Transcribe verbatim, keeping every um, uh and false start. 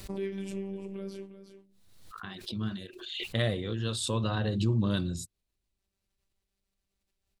David no Brasil. Ai, que maneiro. É, eu já sou da área de humanas.